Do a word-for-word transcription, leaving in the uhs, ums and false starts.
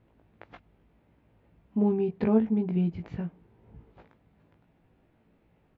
мумий тролль медведица